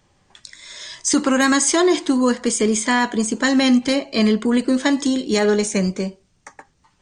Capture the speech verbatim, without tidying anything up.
Su programación estuvo especializada principalmente en el público infantil y adolescente.